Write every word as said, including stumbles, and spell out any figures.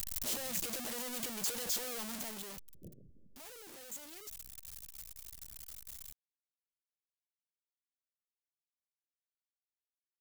Pues, ¿qué te parece si te invito a Ocho y vamos al río? Bueno, me parece bien.